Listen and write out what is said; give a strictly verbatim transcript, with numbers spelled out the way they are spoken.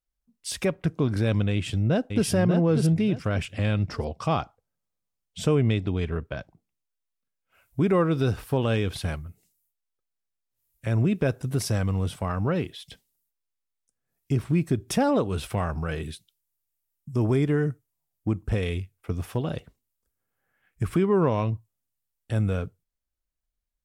skeptical examination that the salmon that was indeed that. fresh and troll caught. So we made the waiter a bet. We'd order the fillet of salmon, and we bet that the salmon was farm-raised. If we could tell it was farm-raised, the waiter would pay for the fillet. If we were wrong, and the